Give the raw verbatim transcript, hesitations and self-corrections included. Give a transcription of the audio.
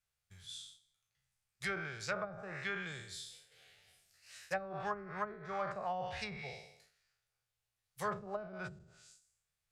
Good news. Everybody say good news. That will bring great joy to all people. Verse eleven,